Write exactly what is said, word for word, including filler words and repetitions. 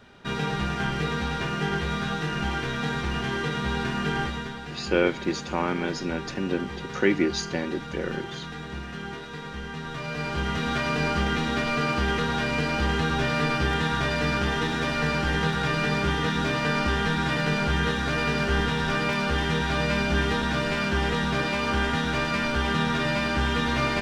He served his time as an attendant to previous standard bearers.